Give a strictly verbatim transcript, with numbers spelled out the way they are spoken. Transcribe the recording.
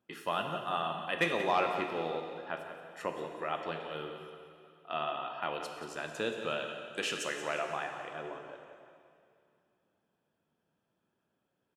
be fun. Um, I think a lot of people have trouble grappling with uh, how it's presented, but this shit's like right up my alley. I love it.